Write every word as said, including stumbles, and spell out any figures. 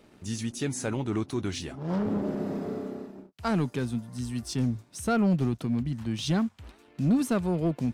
dix-huitième Salon de l'Auto de Gien. À l'occasion du dix-huitième Salon de l'Automobile de Gien, nous avons